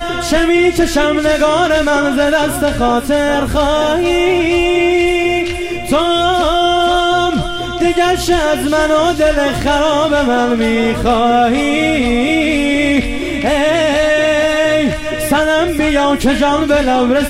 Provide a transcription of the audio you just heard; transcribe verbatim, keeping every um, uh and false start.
چه میکشم نگار من ز دست خاطر خواهی تو دیگر چه از من و دل خراب من میخواهی ای سنم بیا که جان به لب